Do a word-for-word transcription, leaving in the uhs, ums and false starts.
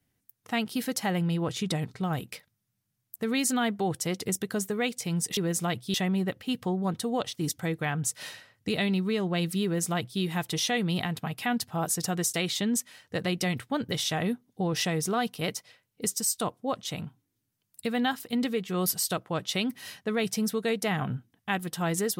Thank you for telling me what you don't like. The reason I bought it is because the ratings viewers like you show me that people want to watch these programmes. The only real way viewers like you have to show me and my counterparts at other stations that they don't want this show, or shows like it, is to stop watching. If enough individuals stop watching, the ratings will go down, advertisers